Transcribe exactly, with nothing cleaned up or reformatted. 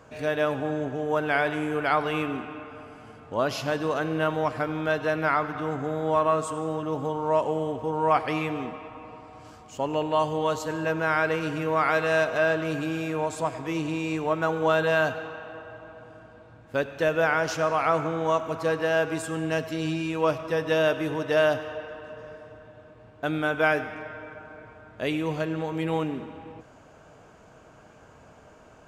له هو العلي العظيم، وأشهد أن محمدًا عبده ورسوله الرؤوف الرحيم، صلى الله وسلم عليه وعلى آله وصحبه ومن والاه، فاتبع شرعه واقتدى بسنته واهتدى بهداه. أما بعد، أيها المؤمنون،